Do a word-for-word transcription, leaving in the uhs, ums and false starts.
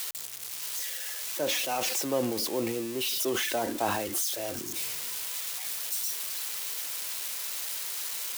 Das Schlafzimmer muss ohnehin nicht so stark beheizt werden.